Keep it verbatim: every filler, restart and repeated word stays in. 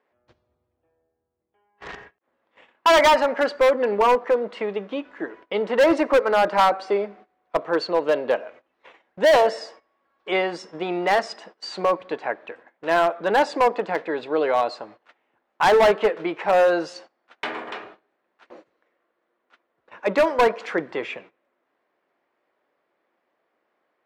Hi there guys, I'm Chris Bowden and welcome to the Geek Group. In today's Equipment Autopsy, a personal vendetta. This is the Nest smoke detector. Now, the Nest smoke detector is really awesome. I like it because I don't like tradition.